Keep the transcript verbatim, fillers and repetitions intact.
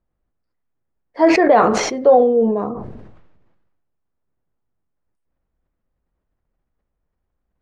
它是两栖动物吗？